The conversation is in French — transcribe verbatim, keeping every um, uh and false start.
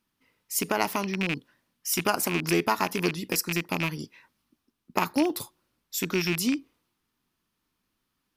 c'est pas la fin du monde. C'est pas, ça, vous n'avez pas raté votre vie parce que vous n'êtes pas marié. Par contre, ce que je dis,